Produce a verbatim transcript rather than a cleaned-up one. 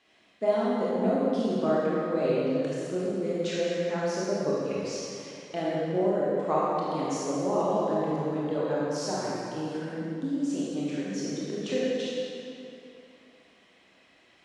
found that no key barked her way into this little mid-treasure house of a bookcase, and the board propped against the wall under the window outside gave her an easy entrance into the church.